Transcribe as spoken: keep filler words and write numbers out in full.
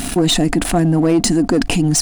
Wish I could find the way to the good king's